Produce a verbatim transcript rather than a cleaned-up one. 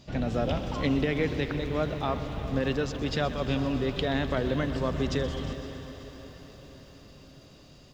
का नज़ारा India gate देखने के बाद आप मेरे जस्ट पीछे आप अभी हम लोग देख के आए हैं पार्लियामेंट, वो आप पीछे